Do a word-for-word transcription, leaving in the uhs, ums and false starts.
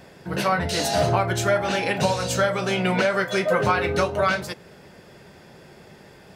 Retarded kids arbitrarily, involuntarily, numerically providing dope rhymes.